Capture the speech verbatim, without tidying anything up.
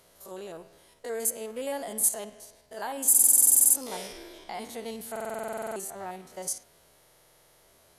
portfolio. There is a real instinct that I see sunlight entering from around this